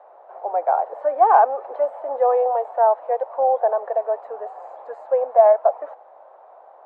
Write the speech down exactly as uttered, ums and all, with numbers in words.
Oh my god. So yeah, I'm just enjoying myself here at the pool, then I'm gonna go to this to swim there. But before